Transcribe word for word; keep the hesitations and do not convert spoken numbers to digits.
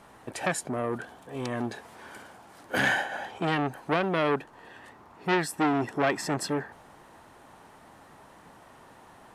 a test mode, and in run mode, here's the light sensor.